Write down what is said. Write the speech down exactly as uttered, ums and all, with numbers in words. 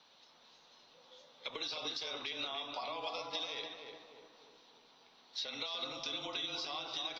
எப்படி சாதிச்சார் அப்படின்னா, பரமபதத்திலே சென்றாலும் திருமுடியில் சாத்தின